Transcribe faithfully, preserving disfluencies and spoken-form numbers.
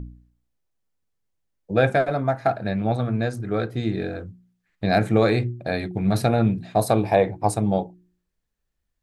والله فعلا معاك حق، لان معظم الناس دلوقتي آه، يعني عارف اللي هو ايه، آه، يكون مثلا حصل حاجه، حصل موقف،